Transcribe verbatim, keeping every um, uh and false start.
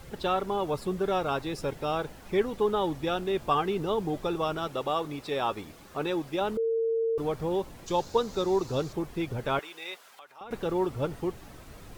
ચારમાં વસુંધરા રાજે સરકાર ખેડૂતોના ઉદ્યાનને પાણી ન મોકલવાના દબાવ નીચે આવી અને ઉદ્યાનનો પુરવઠો ચોપન કરોડ ઘનફૂટથી ઘટાડીને અઢાર કરોડ ઘનફૂટ